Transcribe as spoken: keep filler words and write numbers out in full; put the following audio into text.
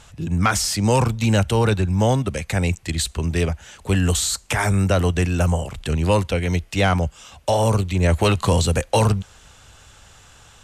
il massimo ordinatore del mondo? Beh, Canetti rispondeva: quello scandalo della morte. Ogni volta che mettiamo ordine a qualcosa, beh, ordine